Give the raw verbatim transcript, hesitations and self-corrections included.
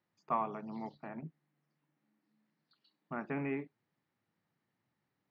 start là nhầm một phản mà chân đi